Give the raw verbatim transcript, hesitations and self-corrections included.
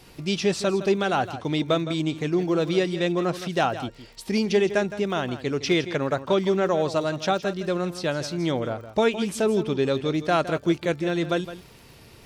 Dice e saluta i malati come i bambini che lungo la via gli vengono affidati, stringe le tante mani che lo cercano, raccoglie una rosa lanciatagli da un'anziana signora. Poi il saluto delle autorità, tra cui il cardinale Vallini,